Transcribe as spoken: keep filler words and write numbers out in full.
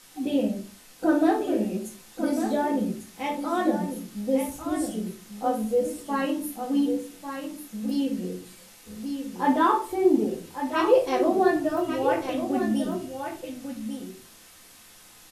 They commemorates this journey and honors this history of this fine, sweet beverage. Adoption Day. Have you ever wondered what it would be?